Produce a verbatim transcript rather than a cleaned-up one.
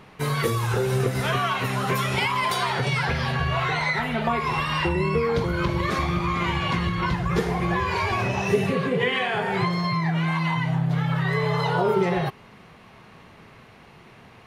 I need a mic. Yeah. Oh yeah.